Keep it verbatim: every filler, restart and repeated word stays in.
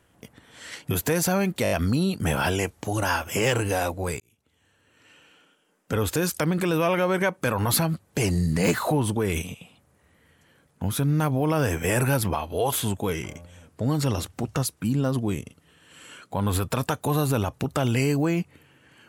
Y ustedes saben que a mí me vale pura verga, güey. Pero ustedes también que les valga verga, pero no sean pendejos, güey. No sean una bola de vergas babosos, güey. Pónganse las putas pilas, güey. Cuando se trata cosas de la puta ley, güey,